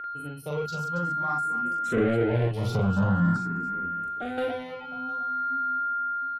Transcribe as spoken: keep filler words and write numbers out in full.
So it's just really blossomed. So what just sounds nice.